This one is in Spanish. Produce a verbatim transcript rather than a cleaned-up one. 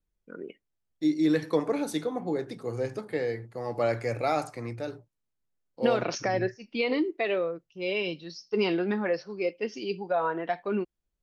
no había. Y, y les compras así como jugueticos de estos que, como para que rasquen y tal. O No, no. rascaderos sí tienen, pero que ellos tenían los mejores juguetes y jugaban era con uno.